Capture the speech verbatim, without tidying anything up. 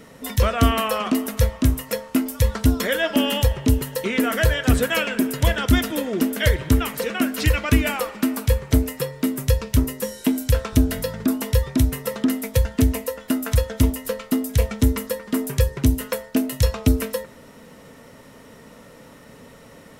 Para el Emo y la gente nacional. Buena Pepu, el Nacional China María.